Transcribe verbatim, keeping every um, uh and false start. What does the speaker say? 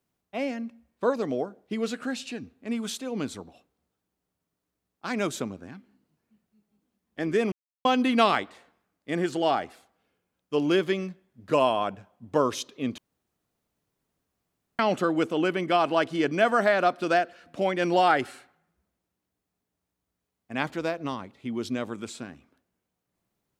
And furthermore, he was a Christian, and he was still miserable. I know some of them. And then Monday night in his life, the living God burst into an encounter with the living God like he had never had up to that point in life. And after that night, he was never the same.